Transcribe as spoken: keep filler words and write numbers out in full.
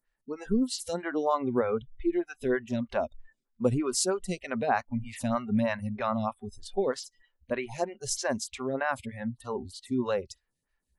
When the hoofs thundered along the road, Peter the Third jumped up, but he was so taken aback when he found the man had gone off with his horse that he hadn't the sense to run after him till it was too late.